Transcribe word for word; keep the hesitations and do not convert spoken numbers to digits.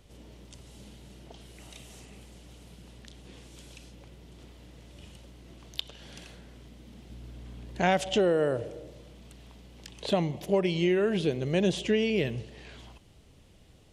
After some forty years in the ministry and